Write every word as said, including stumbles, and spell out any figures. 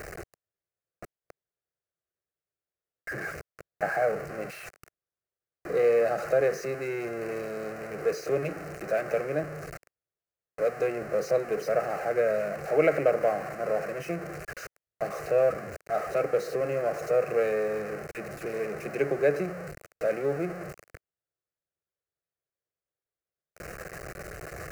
هحاول ماشي. إيه هختار يا سيدي بسوني بتاع انتر ميلان. الواد ده يبقى صلب بصراحة حاجة. هقول لك الأربعة مرة واحدة ماشي. هختار هختار بسوني وهختار فيدريكو جاتي بتاع اليوفي.